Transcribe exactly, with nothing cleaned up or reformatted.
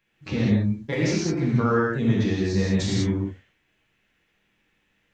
can basically convert images into